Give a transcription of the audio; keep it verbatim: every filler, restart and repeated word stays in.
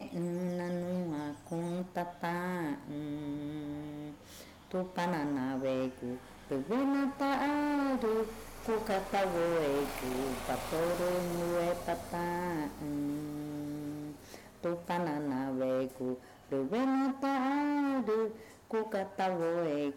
nanua kuntata tu panana wegu bewenata adu ku kata wegu patoro nue tata tu panana wegu bewenata adu ku kata wegu